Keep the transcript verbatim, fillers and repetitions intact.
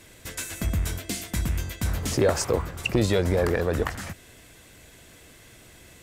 Sziasztok! Kis György Gergely vagyok.